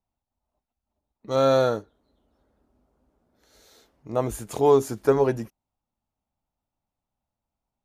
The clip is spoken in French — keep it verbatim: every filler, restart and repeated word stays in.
Ouais. Non, mais c'est trop, c'est tellement ridicule.